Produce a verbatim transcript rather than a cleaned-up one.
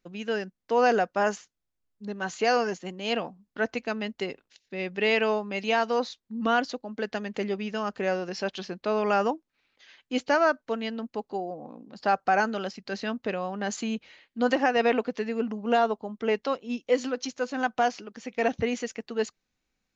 llovido en toda La Paz demasiado desde enero, prácticamente febrero, mediados, marzo completamente llovido, ha creado desastres en todo lado. Y estaba poniendo un poco, estaba parando la situación, pero aún así no deja de haber lo que te digo, el nublado completo. Y es lo chistoso en La Paz, lo que se caracteriza es que tú ves